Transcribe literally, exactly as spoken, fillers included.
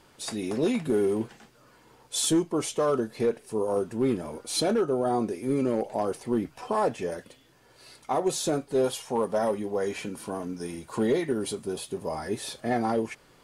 It's the Elegoo Super Starter Kit for Arduino, centered around the Uno R three project. I was sent this for evaluation from the creators of this device, and I